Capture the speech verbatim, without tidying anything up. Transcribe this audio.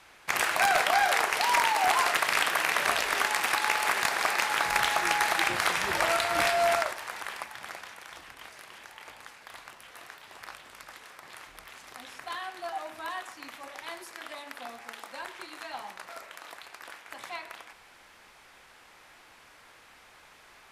Een staande ovatie voor de Amsterdam Vocals. Dank jullie wel. Te gek.